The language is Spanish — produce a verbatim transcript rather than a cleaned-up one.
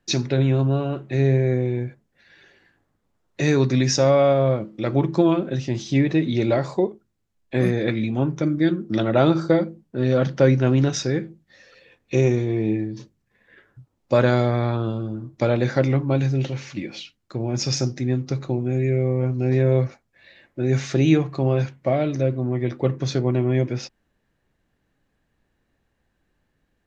Siempre mi mamá eh, eh, utilizaba la cúrcuma, el jengibre y el ajo, eh, el limón también, la naranja, eh, harta vitamina C, eh, para, para alejar los males del resfrío. Como esos sentimientos como medio, medio, medio fríos, como de espalda, como que el cuerpo se pone medio pesado.